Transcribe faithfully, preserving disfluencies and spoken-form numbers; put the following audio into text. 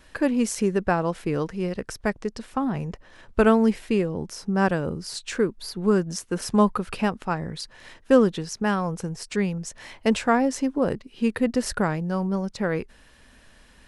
Could he see the battlefield he had expected to find, but only fields, meadows, troops, woods, the smoke of campfires, villages, mounds, and streams, and try as he would, he could descry no military